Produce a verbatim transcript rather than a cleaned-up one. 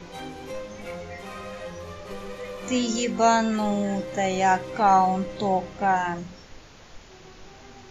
Ты ебанутая, аккаунт тока.